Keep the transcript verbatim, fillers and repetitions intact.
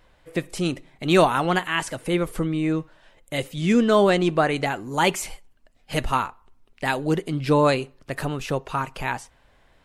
fifteenth. And yo, I want to ask a favor from you. If you know anybody that likes hip hop, that would enjoy the Come Up Show podcast,